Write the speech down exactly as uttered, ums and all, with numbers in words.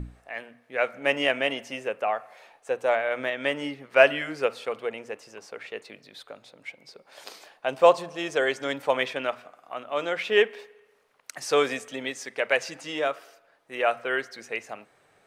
And you have many amenities that are that are many values of your dwelling that is associated with this consumption. So, unfortunately, there is no information of, on ownership, so this limits the capacity of the authors to say some